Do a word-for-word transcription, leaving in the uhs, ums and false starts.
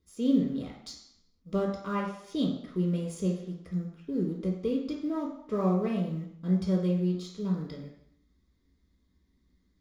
seen them yet, but I think we may safely conclude that they did not draw rein until they reached London.